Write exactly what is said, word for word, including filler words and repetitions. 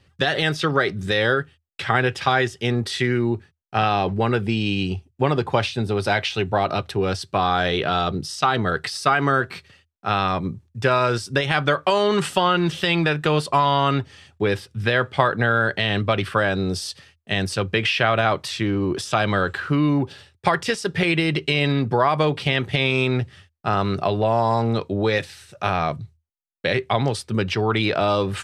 that answer right there kind of ties into uh, one of the one of the questions that was actually brought up to us by um, Cymerk. Cymerk um, does they have their own fun thing that goes on with their partner and buddy friends, and so big shout out to Cymerk, who participated in Bravo campaign um, along with uh, almost the majority of